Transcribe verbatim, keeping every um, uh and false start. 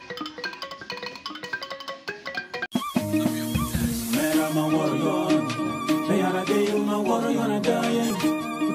Man, I'm a warrior. May I day, you my warrior, and I die.